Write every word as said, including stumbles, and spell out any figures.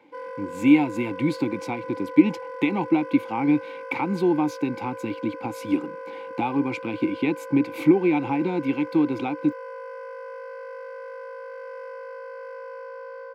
Ein sehr, sehr düster gezeichnetes Bild. Dennoch bleibt die Frage, kann sowas denn tatsächlich passieren? Darüber spreche ich jetzt mit Florian Haider, Direktor des Leibniz